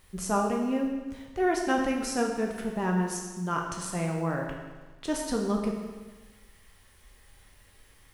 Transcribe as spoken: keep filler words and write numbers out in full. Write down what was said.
insulting you, there is nothing so good for them as not to say a word, just to look at